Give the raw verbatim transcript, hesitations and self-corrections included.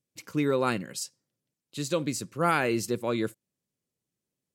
clear aligners. Just don't be surprised if all your